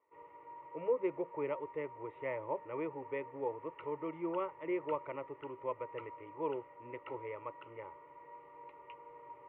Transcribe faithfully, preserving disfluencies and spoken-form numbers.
Umuthi ngukwira ute nguo cia heho na wihumbe nguo huthu tondu riua rigwakana tuturu twambate miti iguru ni kuhia makinya.